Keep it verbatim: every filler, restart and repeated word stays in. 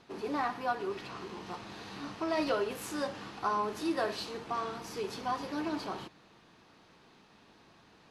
我现在还非要留长头发。后来有一次，呃，我记得是八岁，七八岁刚上小学。